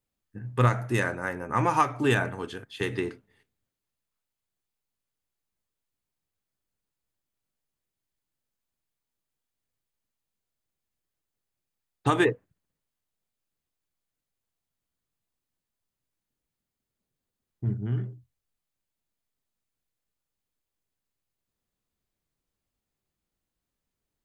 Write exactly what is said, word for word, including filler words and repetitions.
Bıraktı yani aynen. Ama haklı yani hoca. Şey değil. Tabii. Hı hı.